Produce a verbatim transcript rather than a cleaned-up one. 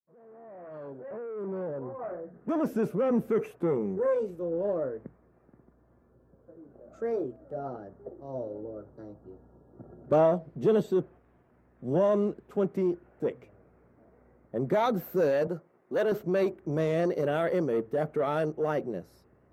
Amen. Genesis one sixteen. Praise the Lord. Praise God. Oh, Lord, thank you. By Genesis one twenty-six. And God said, let us make man in our image, after our likeness,